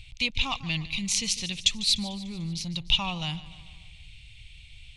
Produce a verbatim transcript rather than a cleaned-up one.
The apartment consisted of two small rooms and a parlour.